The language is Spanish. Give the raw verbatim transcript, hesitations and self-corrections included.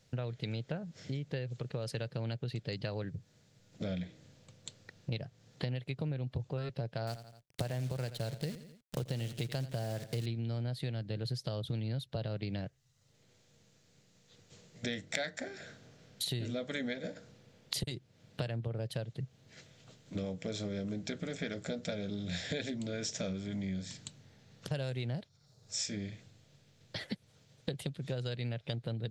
la ultimita y te dejo porque voy a hacer acá una cosita y ya vuelvo. Dale. Mira, tener que comer un poco de caca para emborracharte o tener que cantar el himno nacional de los Estados Unidos para orinar. ¿De caca? Sí. ¿Es la primera? Sí, para emborracharte. No, pues obviamente prefiero cantar el, el himno de Estados Unidos. ¿Para orinar? Sí. El tiempo que vas a orinar cantando el